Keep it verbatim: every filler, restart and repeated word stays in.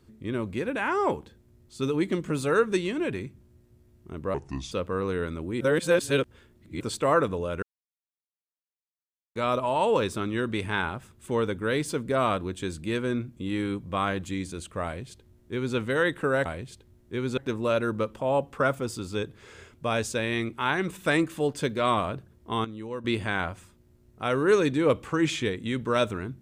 You know, get it out so that we can preserve the unity. I brought this up earlier in the week. There he says at the start of the letter, God always on your behalf for the grace of God which is given you by Jesus Christ. It was a very correct Christ. It was a letter, but Paul prefaces it by saying, I'm thankful to God on your behalf. I really do appreciate you, brethren,